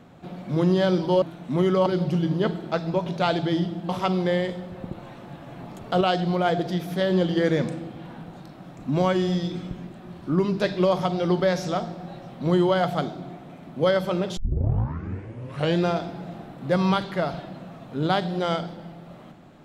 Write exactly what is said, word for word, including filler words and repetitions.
mu ñeel mboot muy looleem jullit ñëpp ak mbokki taalibe yi moo xam ne Alaaji Moulay da ciy feeñal yéeréem mooy lum teg loo xam ne lu bees la muy woyafal woyafal nag xëy na dem Màkka laaj na